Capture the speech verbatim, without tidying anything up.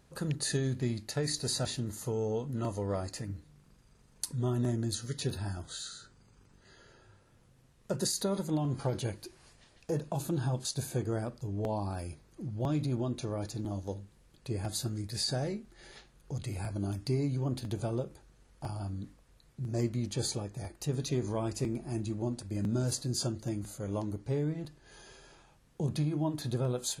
Welcome to the taster session for novel writing. My name is Richard House. At the start of a long project, it often helps to figure out the why. Why do you want to write a novel? Do you have something to say? Or do you have an idea you want to develop? Um, maybe you just like the activity of writing and you want to be immersed in something for a longer period? Or do you want to develop